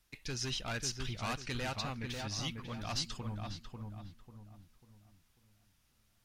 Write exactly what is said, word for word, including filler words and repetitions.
betätigte sich als Privatgelehrter mit Physik und Astronomie.